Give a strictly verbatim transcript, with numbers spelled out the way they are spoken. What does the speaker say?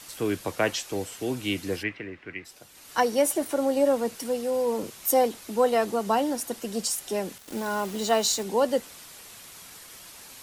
и по качеству услуги и для жителей и туристов. А если формулировать твою цель более глобально, стратегически на ближайшие годы,